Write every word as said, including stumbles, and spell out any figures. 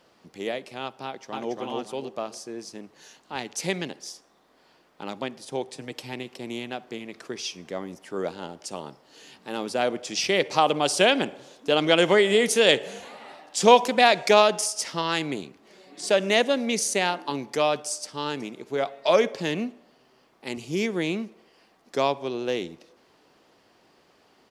P eight car park, trying to organise all the buses, and I had ten minutes. And I went to talk to the mechanic, and he ended up being a Christian going through a hard time. And I was able to share part of my sermon that I'm going to bring you today. Talk about God's timing. So never miss out on God's timing. If we're open and hearing, God will lead.